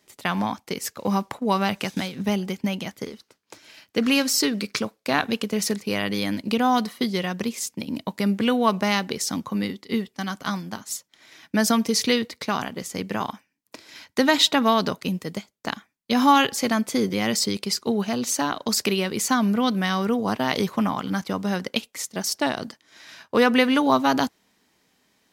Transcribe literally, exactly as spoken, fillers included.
dramatisk och har påverkat mig väldigt negativt. Det blev sugklocka, vilket resulterade i en grad fyra bristning och en blå bebis som kom ut utan att andas, men som till slut klarade sig bra. Det värsta var dock inte detta. Jag har sedan tidigare psykisk ohälsa och skrev i samråd med Aurora i journalen att jag behövde extra stöd. Och jag blev lovad att